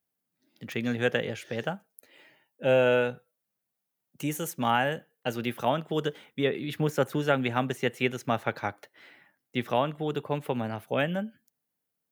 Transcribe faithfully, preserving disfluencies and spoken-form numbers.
Den Jingle hört er erst später. Äh, dieses Mal, also die Frauenquote, wir, ich muss dazu sagen, wir haben bis jetzt jedes Mal verkackt. Die Frauenquote kommt von meiner Freundin.